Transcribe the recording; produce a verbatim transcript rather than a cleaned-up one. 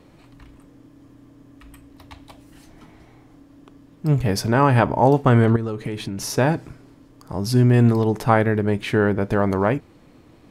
Okay, so now I have all of my memory locations set. I'll zoom in a little tighter to make sure that they're on the right.